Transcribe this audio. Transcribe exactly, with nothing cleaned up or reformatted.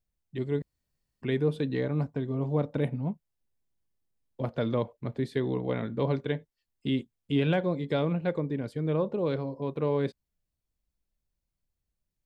Yo creo que Play dos se llegaron hasta el God of War tres, ¿no? O hasta el dos, no estoy seguro. Bueno, el dos o el tres. Y, y, es la, con- y cada uno es la continuación del otro, o es o- otro es...